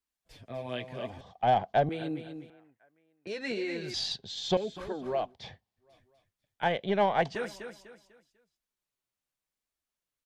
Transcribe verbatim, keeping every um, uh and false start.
I'm like, oh, I, I mean, it is so corrupt. I, you know, I just,